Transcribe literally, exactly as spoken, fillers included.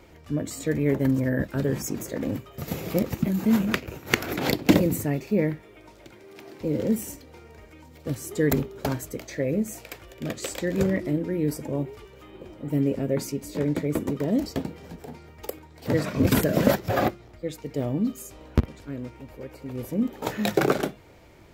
much sturdier than your other seed starting kit. And then inside here is the sturdy plastic trays, much sturdier and reusable than the other seed starting trays that you get. There's also, here's the domes, which I'm looking forward to using.